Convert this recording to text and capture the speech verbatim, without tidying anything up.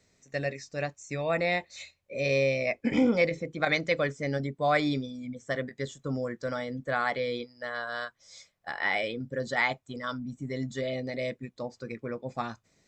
della ristorazione e- ed effettivamente col senno di poi mi, mi sarebbe piaciuto molto, no, entrare in, eh, eh, in progetti, in ambiti del genere, piuttosto che quello che ho fatto.